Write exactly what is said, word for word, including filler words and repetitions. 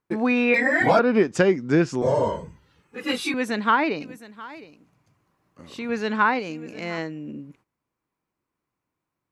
Weird. Why did it take this long? Because she was in hiding. She was in hiding. Oh. She was in hiding, she was in and